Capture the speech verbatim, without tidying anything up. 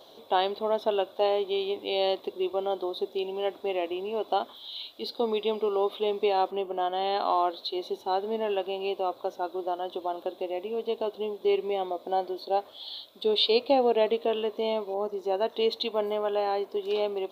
Time थोड़ा सा लगता है, ये, ये तकरीबन दो से तीन मिनट में रेडी नहीं होता। इसको मीडियम टू लो फ्लेम पे आपने बनाना है और छः से सात मिनट लगेंगे तो आपका साबूदाना जो बन करके रेडी हो जाएगा। उतनी देर में हम अपना दूसरा जो शेक है वो रेडी कर लेते हैं। बहुत ही ज़्यादा टेस्टी बनने वाला है आज तो ये है। मेरे